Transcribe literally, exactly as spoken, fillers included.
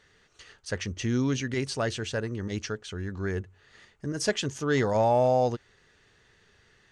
Section two is your gate slicer setting, your matrix or your grid. And then section three are all the